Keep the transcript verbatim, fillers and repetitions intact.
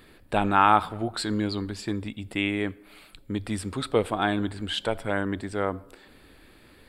danach wuchs in mir so ein bisschen die Idee, mit diesem Fußballverein, mit diesem Stadtteil, mit dieser